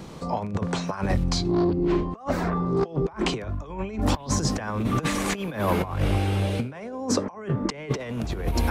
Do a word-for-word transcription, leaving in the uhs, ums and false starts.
on the planet. But Wolbachia only passes down the female line. Males are a dead end to it,